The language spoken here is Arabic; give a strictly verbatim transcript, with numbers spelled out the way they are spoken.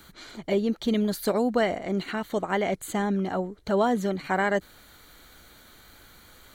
يمكن من الصعوبة نحافظ على أجسامنا أو توازن حرارة